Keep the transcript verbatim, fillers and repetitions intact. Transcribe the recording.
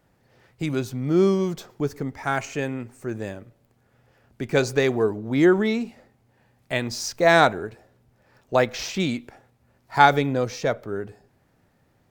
He was moved with compassion for them because they were weary and scattered like sheep having no shepherd.